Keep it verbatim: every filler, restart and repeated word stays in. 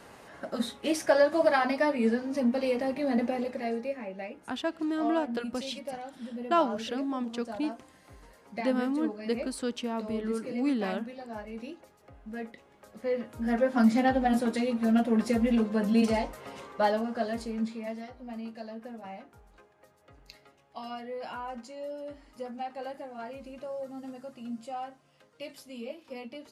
उस इस कलर को कराने का रीज़न सिंपल ये था कि मैंने पहले कराई हुई थी highlights. Așa că mi-am luat răpășița. La ușă m-am ciocnit de mai mult decât sociabilul Wheeler. But फिर घर पे फंक्शन है तो मैंने सोचा कि क्यों ना थोड़ी सी अपनी लुक बदली जाए, बालों का कलर चेंज किया जाए, तो मैंने ये कलर करवाया. और आज जब मैं कलर करवा रही थी तो उन्होंने मेरे को तीन चार टिप्स दिए, हेयर टिप्स